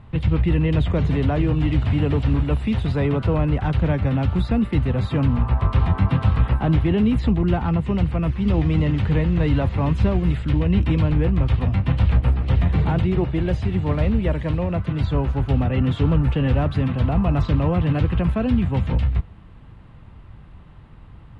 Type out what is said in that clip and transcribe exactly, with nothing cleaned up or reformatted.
Pirenena squadra lehilahy eo amin'ny rugby lalaovan'olona fito izay ho atao any Akragana kosa ny fédération. Any ivelany tsy mbola anafoana ny fanampiana omeny any Ukraine ila Frantsa ho ny filohany Emmanuel Macron. Andry Robella sy Rivolaino hiaraka aminao anatin'izao vaovao maraina izao manolotra ny arabo izay mirahalahy manasanao ary anaraka hatramin'ny farany vaovao.